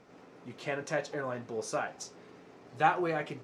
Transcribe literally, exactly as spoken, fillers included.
You can't attach airline both sides. That way I can